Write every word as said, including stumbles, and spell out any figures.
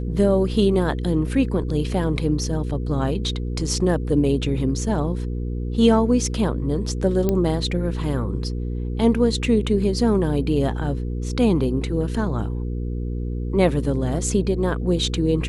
Though he not unfrequently found himself obliged to snub the Major himself, he always countenanced the little master of hounds, and was true to his own idea of standing to a fellow. Nevertheless, he did not wish to introduce